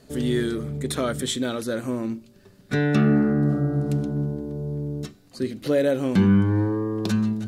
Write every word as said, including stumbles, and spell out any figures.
For you guitar aficionados at home, so you can play it at home.